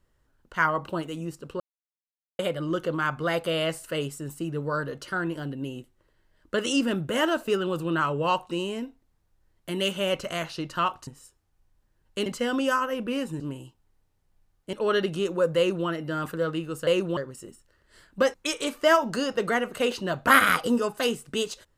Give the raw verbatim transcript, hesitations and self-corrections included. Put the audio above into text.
PowerPoint they used to play. They had to look at my black ass face and see the word attorney underneath. But the even better feeling was when I walked in and they had to actually talk to us and tell me all their business me in order to get what they wanted done for their legal services. But it, it felt good, the gratification to buy in your face, bitch.